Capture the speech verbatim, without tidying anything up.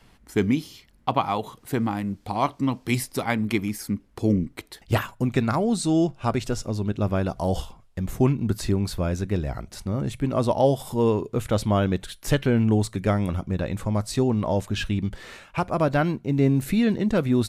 Für mich, aber auch für meinen Partner bis zu einem gewissen Punkt. Ja, und genau so habe ich das also mittlerweile auch empfunden bzw. gelernt. Ne? Ich bin also auch äh, öfters mal mit Zetteln losgegangen und habe mir da Informationen aufgeschrieben, habe aber dann in den vielen Interviews,